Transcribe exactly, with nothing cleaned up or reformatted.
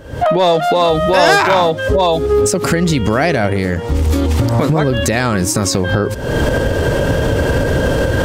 Whoa, whoa, whoa, ah! whoa, whoa. It's so cringy bright out here. I'm gonna look down, it's not so hurtful.